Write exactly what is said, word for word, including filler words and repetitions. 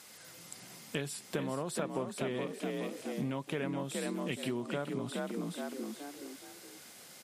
Es temorosa porque no queremos equivocarnos.